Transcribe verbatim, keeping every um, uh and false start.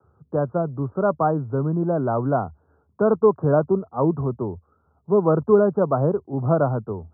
त्याचा दुसरा पाय जमिनीला लावला तर तो खेळातून आऊट होतो व वर्तुळाच्या बाहेर उभा राहतो.